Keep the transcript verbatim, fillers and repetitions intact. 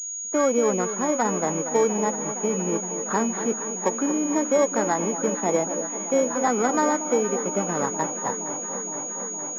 大統領の裁判が無効になった件に関し、国民の評価が二分され、政治が上回っていることが分かった。